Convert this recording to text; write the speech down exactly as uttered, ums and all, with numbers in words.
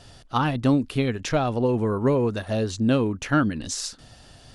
I don't care to travel over a road that has no terminus.